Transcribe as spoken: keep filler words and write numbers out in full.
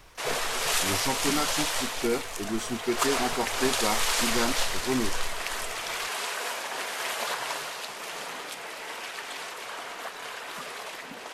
Le championnat constructeur est de son côté remporté par Williams Renault.